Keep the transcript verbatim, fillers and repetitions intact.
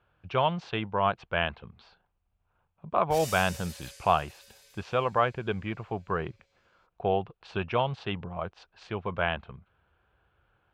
John Sebright's Bantams. Above all bantams is placed the celebrated and beautiful breed called Sir John Sebright's Silver Bantam.